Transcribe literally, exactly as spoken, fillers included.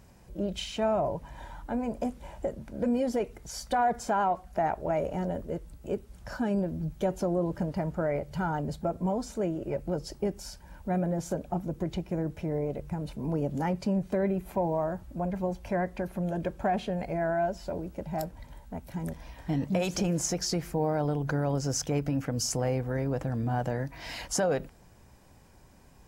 each show. I mean, it, it, the music starts out that way, and it, it, it kind of gets a little contemporary at times, but mostly it was, it's reminiscent of the particular period it comes from. We have nineteen thirty-four, wonderful character from the Depression era, so we could have that kind of... In eighteen sixty-four, a little girl is escaping from slavery with her mother. So it